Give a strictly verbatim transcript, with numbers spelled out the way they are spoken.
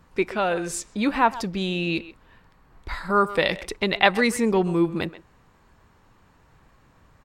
because you have to be perfect in every single movement